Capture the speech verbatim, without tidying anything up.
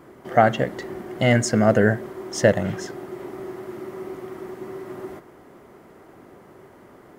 project and some other settings.